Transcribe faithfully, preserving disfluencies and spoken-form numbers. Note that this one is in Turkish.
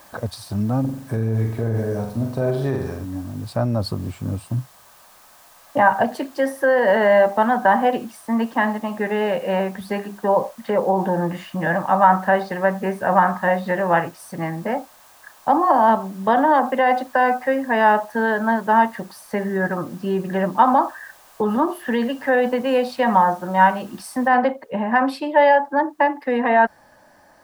açısından e, köy hayatını tercih ederim yani. Sen nasıl düşünüyorsun? Ya açıkçası e, bana da her ikisinde kendine göre e, güzellikleri olduğunu düşünüyorum. Avantajları ve dezavantajları var ikisinin de. Ama bana birazcık daha köy hayatını daha çok seviyorum diyebilirim. Ama uzun süreli köyde de yaşayamazdım. Yani ikisinden de hem şehir hayatından hem köy hayatından